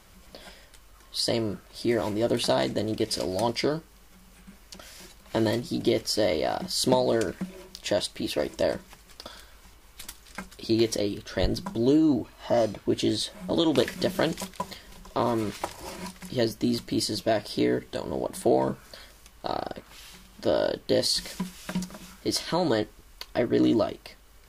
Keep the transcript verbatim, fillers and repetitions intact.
Same here on the other side. Then he gets a launcher. And then he gets a uh, smaller chest piece right there. He gets a TransBlue head, which is a little bit different. Um, he has these pieces back here. Don't know what for. Uh, the disc. His helmet, I really like.